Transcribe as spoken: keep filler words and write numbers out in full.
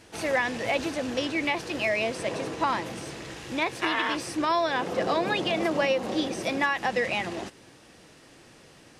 Around the edges of major nesting areas such as ponds. Nets need to be small enough to only get in the way of geese and not other animals.